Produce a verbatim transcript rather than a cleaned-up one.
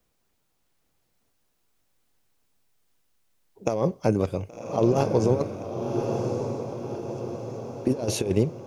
Tamam, hadi bakalım. Allah o zaman bir daha söyleyeyim.